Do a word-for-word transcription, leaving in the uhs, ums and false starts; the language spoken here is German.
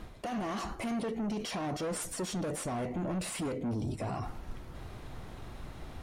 Danach pendelten die Chargers zwischen der zweiten und vierten Liga.